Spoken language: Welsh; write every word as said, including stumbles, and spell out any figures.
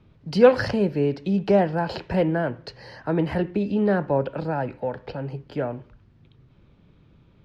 Diolch hefyd i Gerall Pennant am ein helpu i nabod rai o'r planhigion.